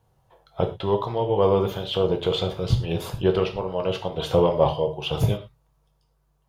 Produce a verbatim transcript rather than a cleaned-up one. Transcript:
Actuó como abogado defensor de Joseph Smith y otros mormones cuando estaban bajo acusación.